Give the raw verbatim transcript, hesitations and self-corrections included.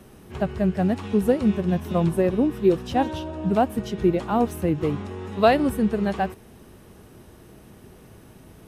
Tap can connect to the internet from their room free of charge, двадцать четыре hours a day. Wireless internet access.